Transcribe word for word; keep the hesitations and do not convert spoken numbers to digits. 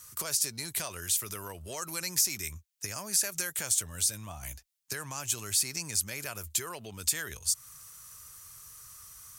Requested new colors for their award-winning seating, they always have their customers in mind. Their modular seating is made out of durable materials